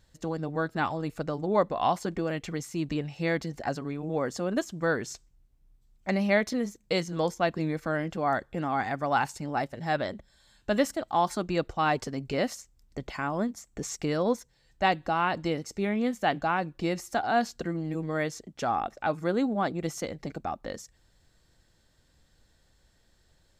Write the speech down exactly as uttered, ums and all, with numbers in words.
doing the work not only for the Lord, but also doing it to receive the inheritance as a reward. So in this verse, an inheritance is most likely referring to our, you know, our everlasting life in heaven. But this can also be applied to the gifts, the talents, the skills that God, the experience that God gives to us through numerous jobs. I really want you to sit and think about this.